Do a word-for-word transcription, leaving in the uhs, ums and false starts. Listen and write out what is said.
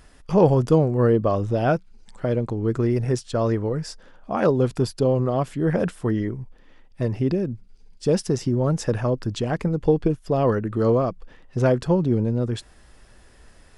"Oh, don't worry about that," cried Uncle Wiggily in his jolly voice. "I'll lift the stone off your head for you." And he did, just as he once had helped a Jack-in-the-Pulpit flower to grow up, as I've told you in another story.